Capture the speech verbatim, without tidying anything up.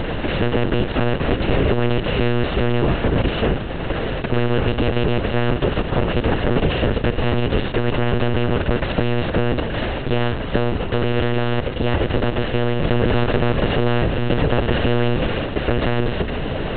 Student B five two twenty-two serial information. We will be giving examples of complete affirmations, but can you just do it randomly? What works for you is good. Yeah, so believe it or not, yeah, it's about the feelings, and we talk about this a lot. It's about the feelings. Sometimes